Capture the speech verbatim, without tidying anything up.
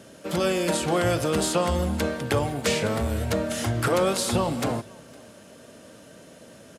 Place where the sun don't shine, 'cause someone